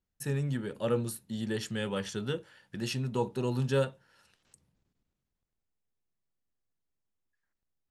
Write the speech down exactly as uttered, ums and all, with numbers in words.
senin gibi aramız iyileşmeye başladı. Bir de şimdi doktor olunca